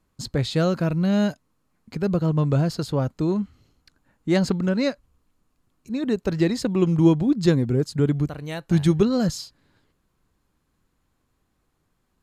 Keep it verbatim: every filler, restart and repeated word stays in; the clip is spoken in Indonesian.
spesial karena kita bakal membahas sesuatu yang sebenarnya ini udah terjadi sebelum dua bujang ya, Bro, dua ribu tujuh belas. Ternyata.